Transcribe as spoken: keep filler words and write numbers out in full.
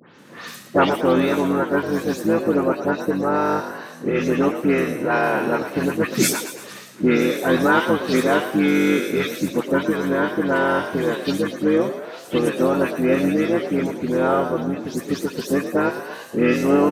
Digamos, todavía con una tasa de desempleo, pero bastante más eh, menor que la, las regiones vecinas. Eh, además, considerar que es importante generarse la generación de empleo, sobre todo en la actividad minera, que hemos generado dos mil setecientos setenta eh, nuevos